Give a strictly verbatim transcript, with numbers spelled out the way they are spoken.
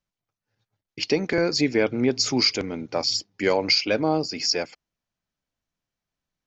Ich denke, Sie werden mir zustimmen, dass Björn Schlemmer sich sehr